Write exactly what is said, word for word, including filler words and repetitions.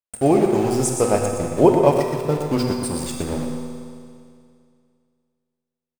Foliodosис bereits den Brotaufstrich beim Frühstück zu sich genommen.